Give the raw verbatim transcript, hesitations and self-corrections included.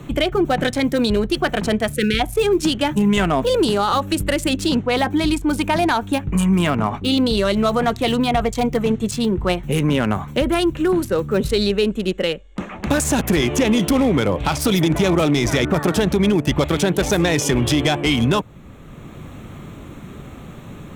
tre con quattrocento minuti, quattrocento sms e un giga. Il mio no. Il mio Office trecentosessantacinque e la playlist musicale Nokia. Il mio no. Il mio è il nuovo Nokia Lumia novecentoventicinque. E il mio no. Ed è incluso con Scegli venti di tre. Passa a tre, tieni il tuo numero. A soli venti euro al mese hai quattrocento minuti, quattrocento sms, un giga e il no.